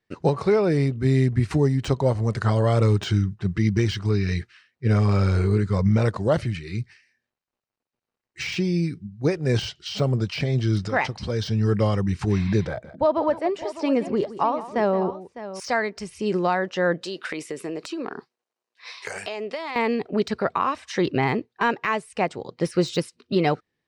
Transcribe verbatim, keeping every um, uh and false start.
Well, clearly, be, before you took off and went to Colorado to to be basically a, you know, a, what do you call it, medical refugee, she witnessed some of the changes that Correct. took place in your daughter before you did that. Well, but what's interesting is we also started to see larger decreases in the tumor. Okay. And then we took her off treatment um, as scheduled. This was just, you know,